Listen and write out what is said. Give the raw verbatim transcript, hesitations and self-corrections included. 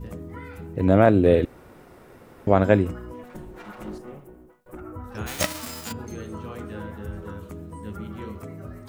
انما ال طبعا غاليه.